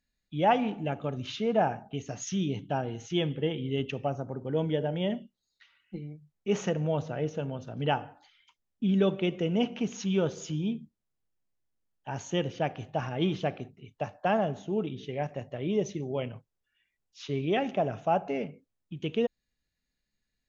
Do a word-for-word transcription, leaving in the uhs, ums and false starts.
Y hay la cordillera, que es así, está de siempre, y de hecho pasa por Colombia también. Sí. Es hermosa, es hermosa. Mirá, y lo que tenés que sí o sí hacer, ya que estás ahí, ya que estás tan al sur y llegaste hasta ahí, decir, bueno, llegué al Calafate y te queda